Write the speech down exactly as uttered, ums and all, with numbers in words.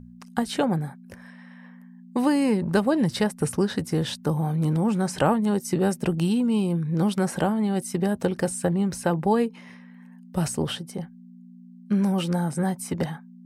О чем она? Вы довольно часто слышите, что не нужно сравнивать себя с другими, нужно сравнивать себя только с самим собой. Послушайте, нужно знать себя.